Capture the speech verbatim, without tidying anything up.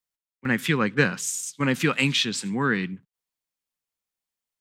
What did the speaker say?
when I feel like this, when I feel anxious and worried.